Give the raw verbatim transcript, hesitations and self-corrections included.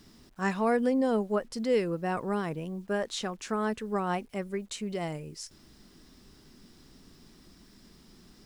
I hardly know what to do about writing, but shall try to write every two days.